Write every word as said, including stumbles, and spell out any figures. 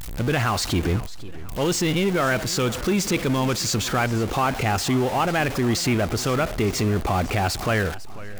A bit of housekeeping. While listening to any of our episodes, please take a moment to subscribe to the podcast so you will automatically receive episode updates in your podcast player.